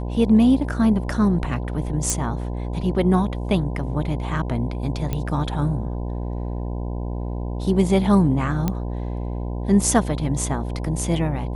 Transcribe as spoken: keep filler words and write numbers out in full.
He had made a kind of compact with himself that he would not think of what had happened until he got home. He was at home now, and suffered himself to consider it.